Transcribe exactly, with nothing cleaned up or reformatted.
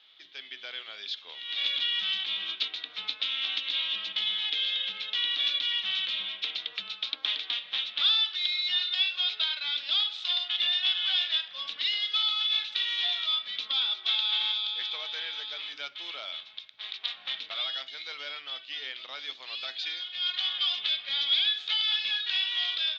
Te invitaré a una disco. Esto va a tener de candidatura para la canción del verano aquí en Radio Fonotaxi